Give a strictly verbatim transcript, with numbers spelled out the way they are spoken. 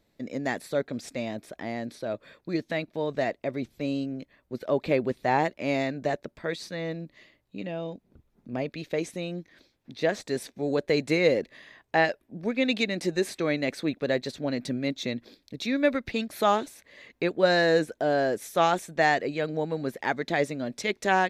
in, in that circumstance. And so we are thankful that everything was okay with that, and that the person, you know, might be facing justice for what they did. Uh, we're going to get into this story next week, but I just wanted to mention, do you remember pink sauce? It was a sauce that a young woman was advertising on TikTok.